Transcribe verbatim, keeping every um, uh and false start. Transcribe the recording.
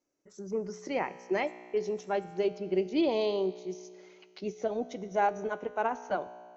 industriais, né? Que a gente vai dizer de ingredientes que são utilizados na preparação.